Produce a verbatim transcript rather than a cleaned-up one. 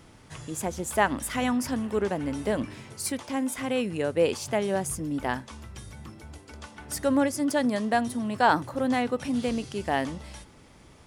이 사실상 사형 선고를 받는 등 숱한 살해 위협에 시달려 왔습니다. 스콧 모리슨 전 연방 총리가 코로나십구 팬데믹 기간